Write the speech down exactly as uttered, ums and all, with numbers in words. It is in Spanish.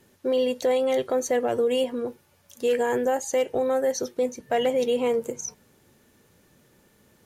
Militó en el conservadurismo, llegando a ser uno de sus principales dirigentes.